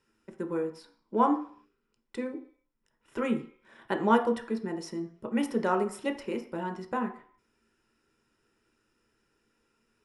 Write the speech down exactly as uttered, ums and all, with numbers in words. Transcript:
the words one, two, three, and Michael took his medicine, but Mister Darling slipped his behind his back.